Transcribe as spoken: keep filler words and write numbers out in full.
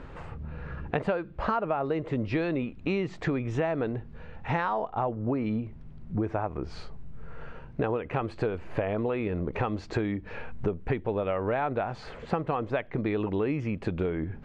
And so part of our Lenten journey is to examine how are we with others. Now when it comes to family and it comes to the people that are around us, sometimes that can be a little easy to do.